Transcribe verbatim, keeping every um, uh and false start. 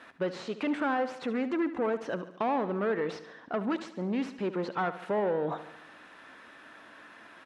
But she contrives to read the reports of all the murders, of which the newspapers are full.